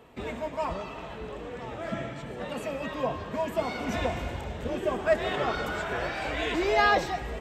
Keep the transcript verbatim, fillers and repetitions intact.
Attention, retour. Dos au centre, toujours. Dos au centre, reste là.